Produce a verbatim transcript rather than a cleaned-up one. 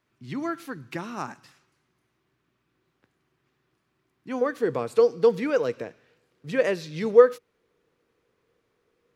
You work for God. You don't work for your boss. Don't, don't view it like that. View it as you work for